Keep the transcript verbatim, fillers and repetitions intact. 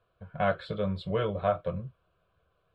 Accidents will happen.